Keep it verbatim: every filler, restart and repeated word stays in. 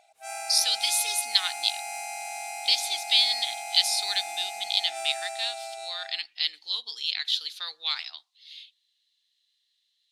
So this is not new. This has been a sort of movement in America for and, and globally actually for a while.